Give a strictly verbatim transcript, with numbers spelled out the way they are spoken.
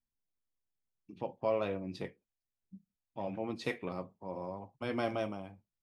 เพราะเพราะอะไรมันเช็คอ๋อเพราะมันเช็คเหรอครับอ๋อไม่ไม่ไม่ไม่